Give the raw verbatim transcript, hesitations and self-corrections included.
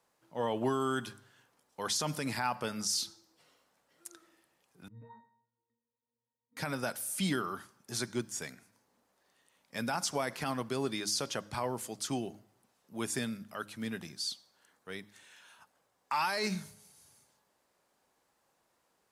or a word or something happens, kind of that fear is a good thing. And that's why accountability is such a powerful tool within our communities, right? I